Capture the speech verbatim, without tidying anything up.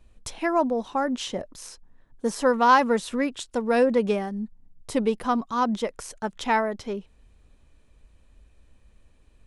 terrible hardships, the survivors reached the road again to become objects of charity.